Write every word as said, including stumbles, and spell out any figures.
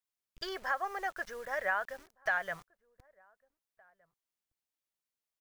ఈ భవమునకు జూడ రాగం తాళం.